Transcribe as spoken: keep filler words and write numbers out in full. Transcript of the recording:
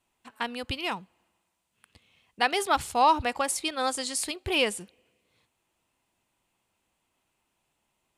a minha opinião. Da mesma forma é com as finanças de sua empresa.